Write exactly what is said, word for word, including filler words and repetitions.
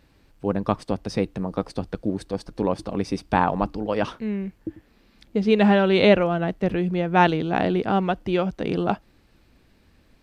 vuoden kaksituhattaseitsemän kaksituhattakuusitoista tulosta oli siis pääomatuloja. Mm. Ja siinähän oli eroa näiden ryhmien välillä, eli ammattijohtajilla